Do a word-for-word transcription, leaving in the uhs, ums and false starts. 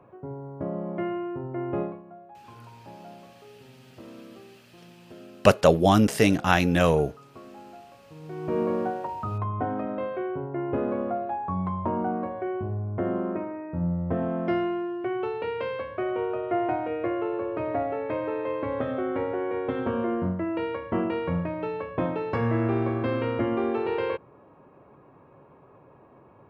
But the one thing I know,